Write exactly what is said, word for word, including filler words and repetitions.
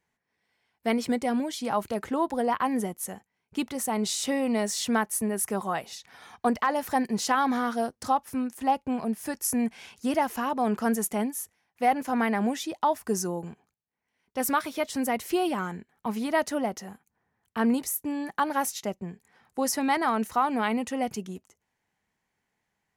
Wenn ich mit der Muschi auf der Klobrille ansetze, gibt es ein schönes, schmatzendes Geräusch. Und alle fremden Schamhaare, Tropfen, Flecken und Pfützen jeder Farbe und Konsistenz werden von meiner Muschi aufgesogen. Das mache ich jetzt schon seit vier Jahren, auf jeder Toilette. Am liebsten an Raststätten, wo es für Männer und Frauen nur eine Toilette gibt.